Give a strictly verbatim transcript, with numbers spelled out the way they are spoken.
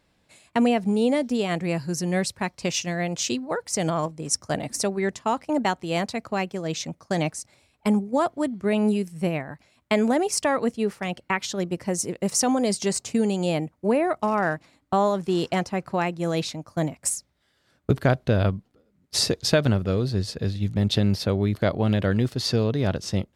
And we have Nina D'Andrea, who's a nurse practitioner, and she works in all of these clinics. So we were talking about the anticoagulation clinics and what would bring you there. And let me start with you, Frank, actually, because if someone is just tuning in, where are all of the anticoagulation clinics? We've got uh, six, seven of those, as, as you've mentioned. So we've got one at our new facility out at Saint